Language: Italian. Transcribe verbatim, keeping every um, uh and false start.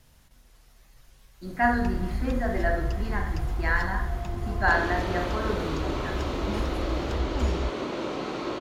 In caso di difesa della dottrina cristiana si parla di apologetica.